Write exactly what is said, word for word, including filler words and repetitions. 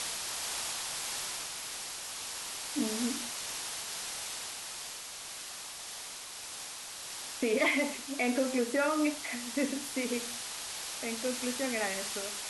Ujú. Sí, en conclusión, sí, en conclusión era eso.